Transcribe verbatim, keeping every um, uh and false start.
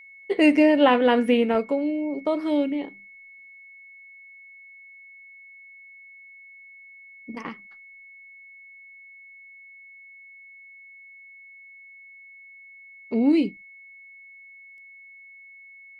Ừ, cái làm làm gì nó cũng tốt hơn ấy ạ. Dạ. Ui.